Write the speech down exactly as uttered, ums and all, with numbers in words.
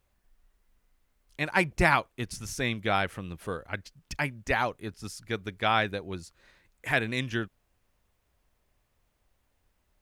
And I doubt it's the same guy from the first. I, I doubt it's this, the guy that was had an injured